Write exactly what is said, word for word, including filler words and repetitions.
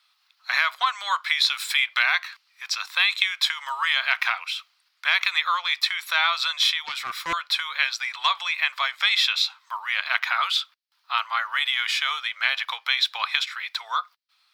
I have one more piece of feedback. It's a thank you to Maria Eckhouse. Back in the early two thousands, she was referred to as the lovely and vivacious Maria Eckhouse on my radio show, The Magical Baseball History Tour.